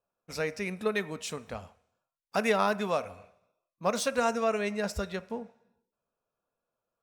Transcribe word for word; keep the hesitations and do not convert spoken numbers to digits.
అయితే ఇంట్లోనే కూర్చుంటా. అది ఆదివారం. మరుసటి ఆదివారం ఏం చేస్తావు చెప్పు?